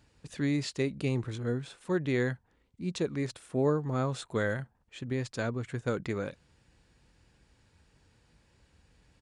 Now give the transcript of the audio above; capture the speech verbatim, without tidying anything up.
Three state game preserves for deer, each at least four miles square, should be established without delay.